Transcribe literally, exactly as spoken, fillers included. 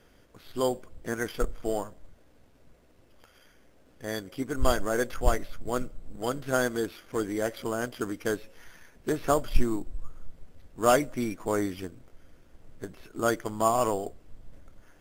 slope-intercept form. And keep in mind, write it twice. One, one time is for the actual answer, because this helps you write the equation. It's like a model,